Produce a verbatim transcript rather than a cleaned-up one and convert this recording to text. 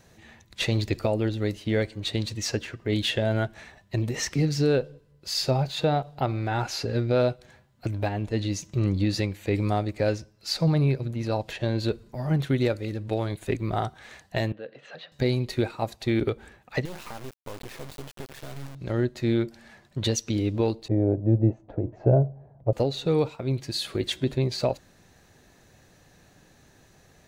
change the colors right here. I can change the saturation, and this gives uh, such a, a massive uh, advantages in using Figma, because so many of these options aren't really available in Figma, and it's such a pain to have to either have a Photoshop subscription in order to just be able to do these tricks, uh, but also having to switch between software.